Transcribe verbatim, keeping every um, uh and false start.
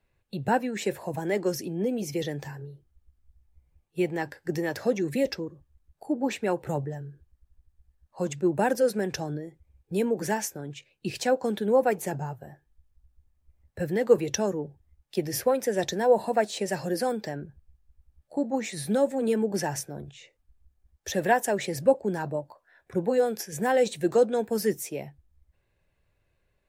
i bawił się w chowanego z innymi zwierzętami. Jednak gdy nadchodził wieczór, Kubuś miał problem. Choć był bardzo zmęczony, nie mógł zasnąć i chciał kontynuować zabawę. Pewnego wieczoru, kiedy słońce zaczynało chować się za horyzontem, Kubuś znowu nie mógł zasnąć. Przewracał się z boku na bok, próbując znaleźć wygodną pozycję.